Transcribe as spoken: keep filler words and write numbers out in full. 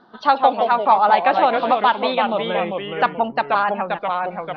ชาวกงชาวเกาะอะไรก็ชวนเขามาปาร์ตี้กันหมดเลยจับปงจับปลาแถว